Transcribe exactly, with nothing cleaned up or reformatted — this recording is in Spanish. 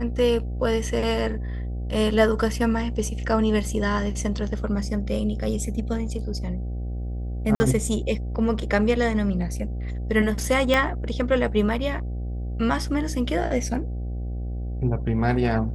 puede ser eh, la educación más específica, universidades, centros de formación técnica y ese tipo de instituciones. Entonces sí, es como que cambia la denominación. Pero no sé allá, por ejemplo, la primaria, más o menos en qué edades son. En la primaria,